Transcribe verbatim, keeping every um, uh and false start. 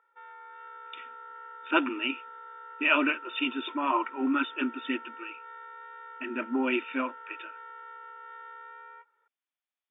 Suddenly, the elder at the centre smiled almost imperceptibly, and the boy felt better.